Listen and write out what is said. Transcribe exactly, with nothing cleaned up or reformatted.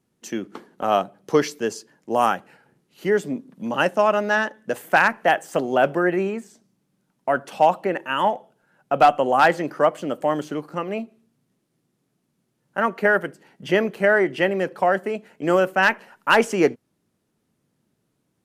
to uh, push this lie. Here's my thought on that. The fact that celebrities are talking out about the lies and corruption of the pharmaceutical company, I don't care if it's Jim Carrey or Jenny McCarthy. You know the fact? I see a